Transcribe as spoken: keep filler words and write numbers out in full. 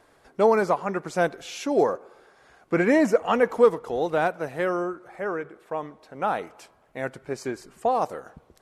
No one is one hundred percent sure, but it is unequivocal that the Herod from tonight, Antipas' father,